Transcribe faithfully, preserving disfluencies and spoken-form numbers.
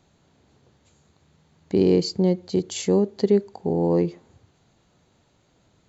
песня течет рекой